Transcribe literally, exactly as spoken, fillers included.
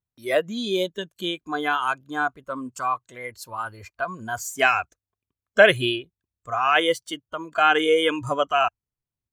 यदि एतत् केक् मया आज्ञापितं चाकलेट् स्वादिष्टं न स्यात् तर्हि प्रायश्चित्तं कारयेयं भवता।